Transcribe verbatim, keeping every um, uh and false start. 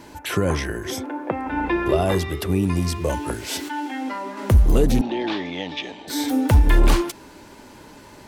treasures lies between these bumpers. Legendary engines.